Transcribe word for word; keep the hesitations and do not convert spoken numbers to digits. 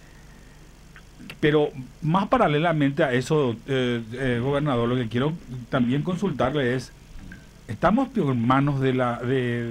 Pero más paralelamente a eso, eh, eh, gobernador, lo que quiero también consultarle es, ¿estamos en manos de la... De,